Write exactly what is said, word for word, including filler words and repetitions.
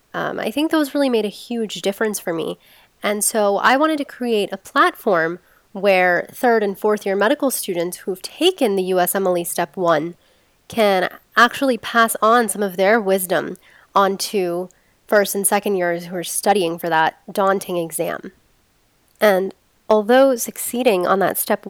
Um, I think those really made a huge difference for me. And so I wanted to create a platform where third and fourth year medical students who've taken the U S M L E Step one can actually pass on some of their wisdom onto first and second years who are studying for that daunting exam. And although succeeding on that Step